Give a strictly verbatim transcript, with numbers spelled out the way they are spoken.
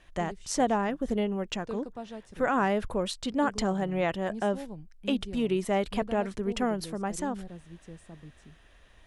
"That," said I, with an inward chuckle, for I, of course, did not tell Henrietta of eight beauties I had kept out of the returns for myself.